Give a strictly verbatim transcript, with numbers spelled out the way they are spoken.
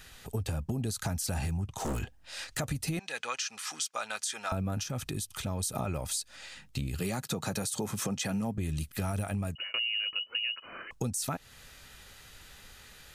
unter Bundeskanzler Helmut Kohl. Kapitän der deutschen Fußballnationalmannschaft ist Klaus Allofs. Die Reaktorkatastrophe von Tschernobyl liegt gerade einmal und zwei